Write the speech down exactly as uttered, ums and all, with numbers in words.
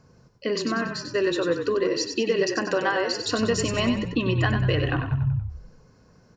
Els marcs de les obertures i de les cantonades són de ciment imitant pedra.